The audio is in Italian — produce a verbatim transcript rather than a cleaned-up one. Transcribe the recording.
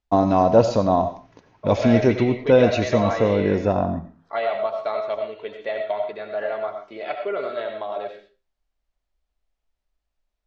No, no, adesso no. Le ho Ok, finite quindi, quindi tutte, ci almeno sono solo gli hai, esami. hai abbastanza comunque il tempo anche di andare la mattina. E quello non è male.